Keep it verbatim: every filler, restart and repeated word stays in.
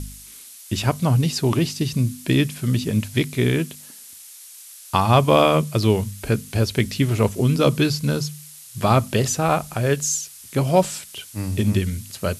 ich habe noch nicht so richtig ein Bild für mich entwickelt, aber, also per- perspektivisch auf unser Business, war besser als gehofft mhm. in dem zwanzig